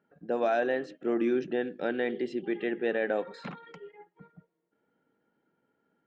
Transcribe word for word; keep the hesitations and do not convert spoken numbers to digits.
The violence produced an unanticipated paradox.